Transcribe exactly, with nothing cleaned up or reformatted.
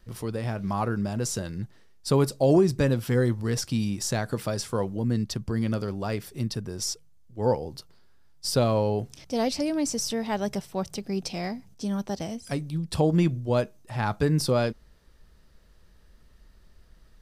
before they had modern medicine. So it's always been a very risky sacrifice for a woman to bring another life into this world. So did I tell you my sister had like a fourth degree tear? Do you know what that is? I, you told me what happened. So I,